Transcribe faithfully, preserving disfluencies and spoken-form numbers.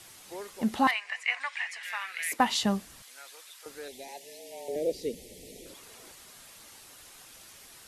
implying that Irnopleta farm is special.